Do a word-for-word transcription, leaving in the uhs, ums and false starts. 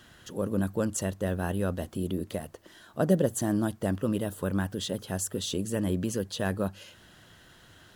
Orgonakoncerttel várja a betérőket. A Debrecen Nagytemplomi Református Egyházközség zenei bizottsága